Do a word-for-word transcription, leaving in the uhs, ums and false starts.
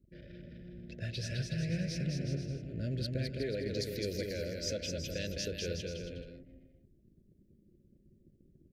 Did that just happen, I guess? I don't know. And I'm just back here, like it just feels like a such an event, such a